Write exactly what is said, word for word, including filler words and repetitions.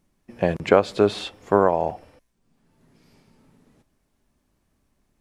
and justice for all.